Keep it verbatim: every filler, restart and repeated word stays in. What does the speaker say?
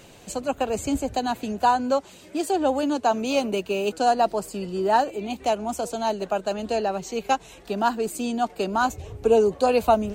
Otros que recién se están afincando, y eso es lo bueno también de que esto da la posibilidad en esta hermosa zona del departamento de La Valleja que más vecinos, que más productores familiares